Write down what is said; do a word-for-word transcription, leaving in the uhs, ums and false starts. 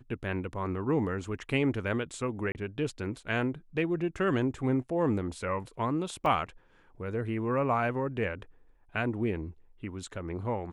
depend upon the rumors which came to them at so great a distance, and they were determined to inform themselves on the spot whether he were alive or dead, and when he was coming home.